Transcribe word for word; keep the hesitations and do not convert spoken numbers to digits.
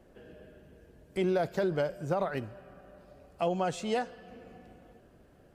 إلا كلب زرع أو ماشية